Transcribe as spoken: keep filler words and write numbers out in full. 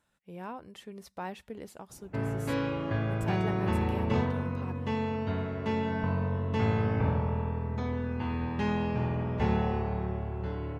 Ja, und ein schönes Beispiel ist auch so dieses, eine Zeit lang hat sie gerne mit ihrem Partner.